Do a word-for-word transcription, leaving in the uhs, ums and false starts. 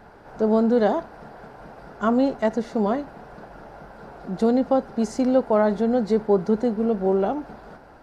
তো বন্ধুরা, আমি এত সময় জনিপদ পিসিল্য করার জন্য যে পদ্ধতিগুলো বললাম